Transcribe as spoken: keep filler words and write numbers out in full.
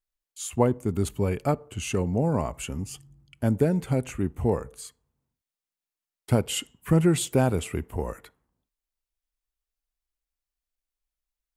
Swipe the display up to show more options, and then touch Reports. Touch Printer Status Report.